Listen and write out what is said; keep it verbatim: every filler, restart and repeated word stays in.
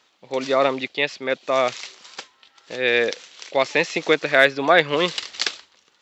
rolo de arame de quinhentos metros tá é, quatrocentos e cinquenta reais do mais ruim.